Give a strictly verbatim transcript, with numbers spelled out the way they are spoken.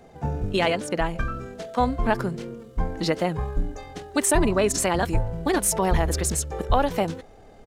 Jeg elsker deg. Pom Rakun. Je t'aime. With so many ways to say I love you, why not spoil her this Christmas with Aura Femme?